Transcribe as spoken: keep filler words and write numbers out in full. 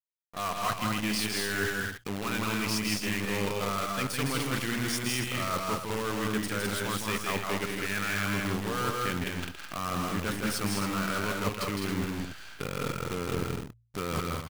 uh, Hockey Media Sphere, the one and only Steve Dangle. Uh, thanks so much for doing this, Steve. Uh, before we get started, I just want to say how big a fan I am of your work, and um, you're definitely someone that I look up to in the, the, the